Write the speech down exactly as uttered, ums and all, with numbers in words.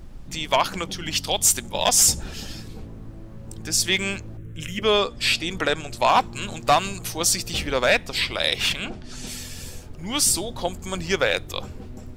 die machen natürlich trotzdem was. Deswegen lieber stehen bleiben und warten und dann vorsichtig wieder weiterschleichen. Nur so kommt man hier weiter.